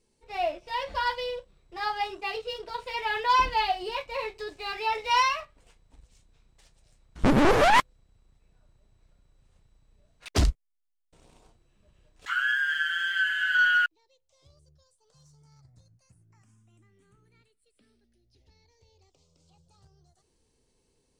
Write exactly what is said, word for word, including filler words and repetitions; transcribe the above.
Soy Javi noventa y cinco cero nueve y este es el tutorial de...